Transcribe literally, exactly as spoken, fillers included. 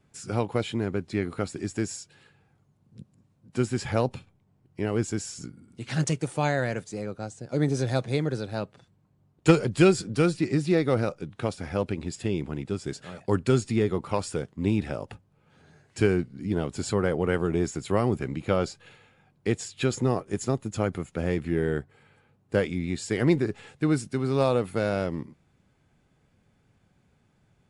the whole question about Diego Costa, is this, does this help? You know, is this... You can't take the fire out of Diego Costa. I mean, does it help him or does it help... Do, does does is Diego Costa helping his team when he does this, oh, yeah. or does Diego Costa need help to you know to sort out whatever it is that's wrong with him? Because it's just not it's not the type of behaviour that you used to see. I mean, the, there was there was a lot of um,